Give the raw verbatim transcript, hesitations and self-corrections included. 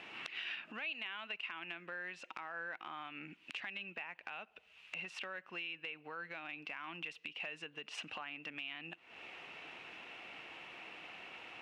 Right now, the cow numbers are um, trending back up. Historically, they were going down just because of the supply and demand.